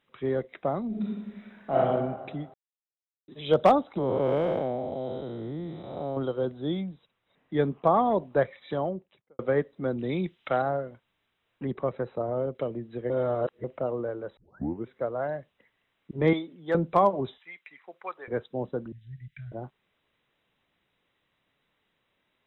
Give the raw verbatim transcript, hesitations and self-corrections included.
préoccupante. Euh, puis, je pense qu'on on le redise, il y a une part d'actions qui peuvent être menées par les professeurs, par les directeurs, par le, le système scolaire. Mais il y a une part aussi, puis il ne faut pas déresponsabiliser les parents.